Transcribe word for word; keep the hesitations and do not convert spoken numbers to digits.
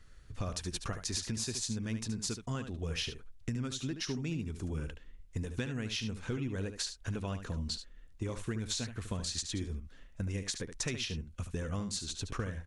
Part of its practice consists in the maintenance of idol worship, in the most literal meaning of the word, in the veneration of holy relics and of icons, the offering of sacrifices to them, and the expectation of their answers to prayer.